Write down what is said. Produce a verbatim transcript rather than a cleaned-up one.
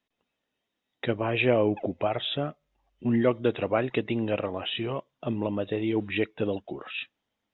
Que vaja a ocupar-se un lloc de treball que tinga relació amb la matèria objecte del curs.